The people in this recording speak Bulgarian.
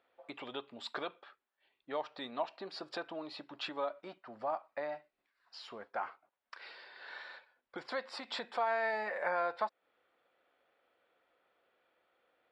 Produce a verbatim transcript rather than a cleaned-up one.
и трудът му скръб, и още и нощем сърцето му не си почива, и това е суета. Представете си, че това е... Това